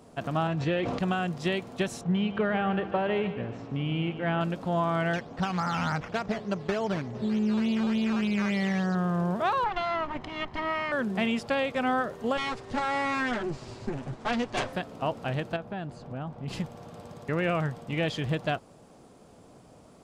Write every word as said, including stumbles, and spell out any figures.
Come on, Jake. Come on, Jake. Just sneak around it, buddy. Just sneak around the corner. Come on. Stop hitting the building. Oh, no. I can't turn. And he's taking her left turn. I hit that fence. Oh, I hit that fence. Well, here we are. You guys should hit that